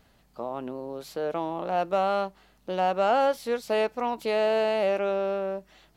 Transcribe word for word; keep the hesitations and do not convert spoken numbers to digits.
Quand nous serons là-bas, là-bas sur ces frontières,